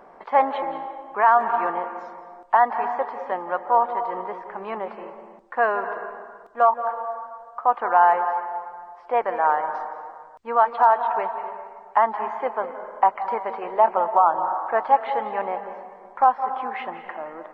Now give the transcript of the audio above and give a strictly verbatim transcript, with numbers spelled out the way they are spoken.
Attention, ground units. Anti-citizen reported in this community. Code, lock, cauterize, stabilize. You are charged with anti-civil activity level one, protection units, prosecution code.